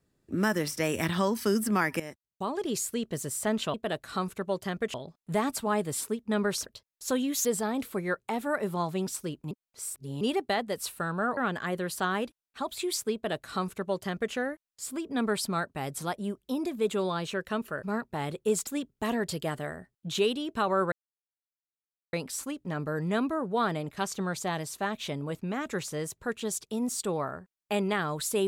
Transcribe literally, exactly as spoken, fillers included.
Mother's Day at Whole Foods Market. Quality sleep is essential at a comfortable temperature. That's why the Sleep Number cert. So you designed for your ever-evolving sleep needs. Need a bed that's firmer on either side? Helps you sleep at a comfortable temperature? Sleep Number smart beds let you individualize your comfort. Smart bed is sleep better together. J D Power ranks Sleep Number number one in customer satisfaction with mattresses purchased in-store. And now save